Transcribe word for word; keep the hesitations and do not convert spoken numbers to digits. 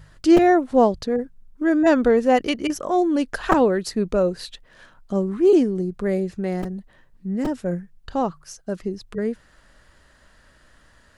Dear Walter, remember that it is only cowards who boast. A really brave man never talks of his brave.